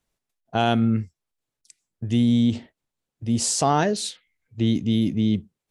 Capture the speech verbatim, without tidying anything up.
Um, the, the size, the, the, the